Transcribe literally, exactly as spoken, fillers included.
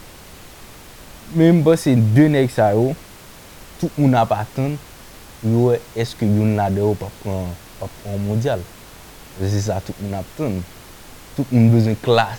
Même pas c'est deux nègres ça yo, tout le monde a pas attendre, yo est-ce que yon là dedans pas prendre pas prendre mondial. C'est ça tout le monde attend. Tout le monde besoin classe.